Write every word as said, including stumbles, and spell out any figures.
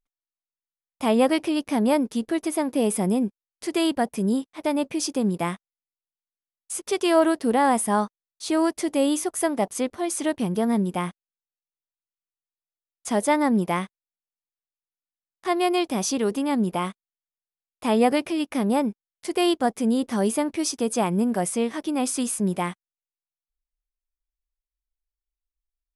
달력을 클릭하면 디폴트 상태에서는 투데이 버튼이 하단에 표시됩니다. 스튜디오로 돌아와서 Show Today 속성 값을 펄스로 변경합니다. 저장합니다. 화면을 다시 로딩합니다. 달력을 클릭하면 투데이 버튼이 더 이상 표시되지 않는 것을 확인할 수 있습니다.